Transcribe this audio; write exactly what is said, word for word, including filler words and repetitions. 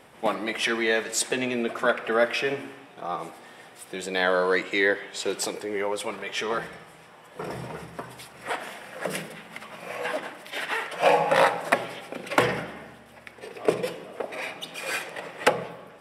Want to make sure we have it spinning in the correct direction. Um, there's an arrow right here, so it's something we always want to make sure.